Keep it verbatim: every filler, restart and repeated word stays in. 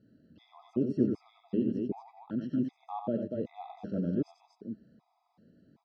Anstandsarbeit bei Journalisten